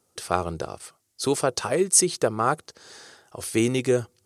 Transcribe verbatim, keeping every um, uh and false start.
fahren darf. So verteilt sich der Markt auf wenige